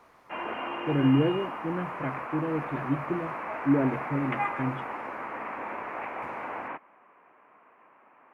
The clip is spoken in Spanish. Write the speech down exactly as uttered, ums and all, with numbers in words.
Pero luego una fractura de clavícula lo alejó de las canchas.